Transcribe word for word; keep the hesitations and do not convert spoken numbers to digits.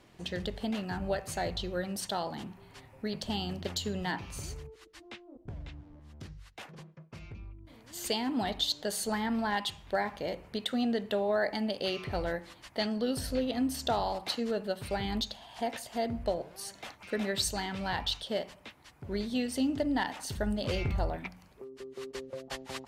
depending on what side you were installing. Retain the two nuts. Sandwich the slam latch bracket between the door and the A-pillar, then loosely install two of the flanged hex head bolts from your slam latch kit, reusing the nuts from the A-pillar.